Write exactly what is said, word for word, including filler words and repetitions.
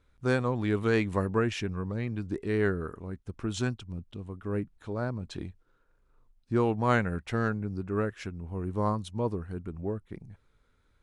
Then only a vague vibration remained in the air, like the presentiment of a great calamity. The old miner turned in the direction where Ivan's mother had been working.